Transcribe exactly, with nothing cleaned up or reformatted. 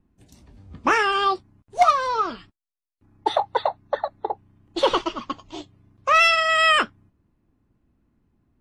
Bye! Yeah!